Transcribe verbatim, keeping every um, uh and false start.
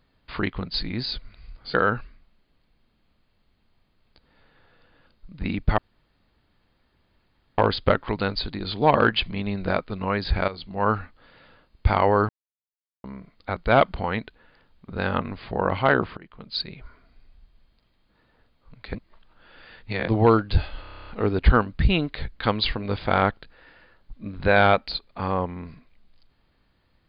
frequencies. Sir, the power, power spectral density is large, meaning that the noise has more power um, at that point than for a higher frequency. Okay. Yeah, the word or the term pink comes from the fact that um,